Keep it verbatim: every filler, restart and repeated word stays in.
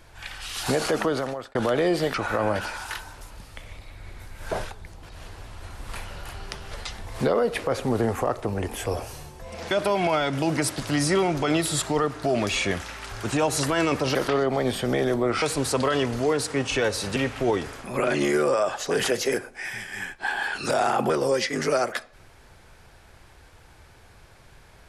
Нет такой заморской болезни, как шухровать. Давайте посмотрим фактом в лицо. пятого мая был госпитализирован в больницу скорой помощи. Потерял сознание на этаже, которое мы не сумели бы... В частном собрании в воинской части. Дерипой. Вранье, слышите? Да, было очень жарко.